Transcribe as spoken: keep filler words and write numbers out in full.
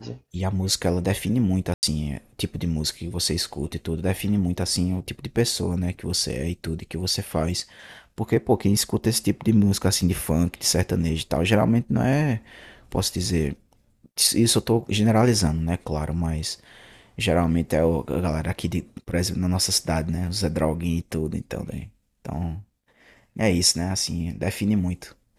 E a música, ela define muito, assim, o tipo de música que você escuta e tudo. Define muito, assim, o tipo de pessoa, né, que você é e tudo, e que você faz. Porque, pô, quem escuta esse tipo de música, assim, de funk, de sertanejo e tal, geralmente não é, posso dizer, isso eu tô generalizando, né, claro, mas geralmente é o, a galera aqui, de, por exemplo, na nossa cidade, né, o Zé Droguinha e tudo, então, né, então, é isso, né, assim, define muito.